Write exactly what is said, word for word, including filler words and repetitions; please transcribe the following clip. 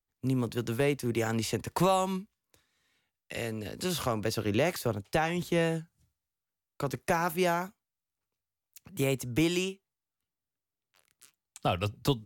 Niemand wilde weten hoe die aan die centen kwam. En uh, het was gewoon best wel relaxed. We hadden een tuintje. Ik had een cavia. Die heette Billy. Nou, dat, tot,